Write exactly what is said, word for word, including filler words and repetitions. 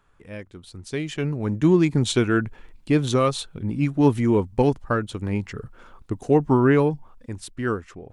The act of sensation, when duly considered, gives us an equal view of both parts of nature, the corporeal and spiritual.